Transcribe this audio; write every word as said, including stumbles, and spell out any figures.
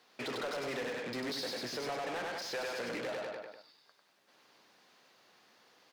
Ituzkatzen diren dibisen izendapenak zehazten dira.